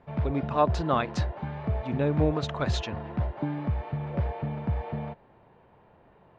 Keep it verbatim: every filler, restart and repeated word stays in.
When we part tonight, you no more must question.